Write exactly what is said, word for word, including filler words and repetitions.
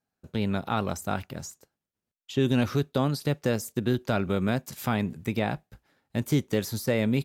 brinner allra starkast. tjugo sjutton släpptes debutalbumet Find the Gap, en titel som säger mycket